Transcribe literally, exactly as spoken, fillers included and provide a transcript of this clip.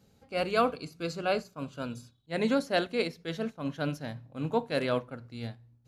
Carry out specialised functions, यानी जो cell के स्पेशल फंक्शंस हैं उनको कैरी आउट करती है।